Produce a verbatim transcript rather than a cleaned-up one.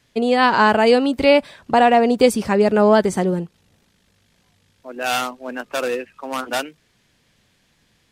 Bienvenida a Radio Mitre. Bárbara Benítez y Javier Novoa te saludan. Hola, buenas tardes, ¿cómo andan?